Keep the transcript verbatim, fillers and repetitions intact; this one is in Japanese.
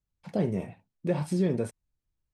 硬いね。で、はちじゅうえん出す。